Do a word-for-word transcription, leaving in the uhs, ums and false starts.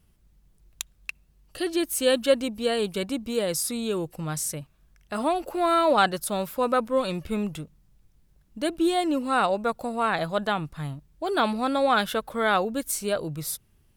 K G T adwadibea yɛ dwadibea a ɛso yie wɔ Kumase. Ɛhɔ nko ara wɔ adetɔnfoɔ bɛboro mpem du. Da biara ni hɔ a wobɛkɔ hɔ a ɛhɔ da mpan. Wonam hɔ na woanhwɛ koraa a wobetia obi so.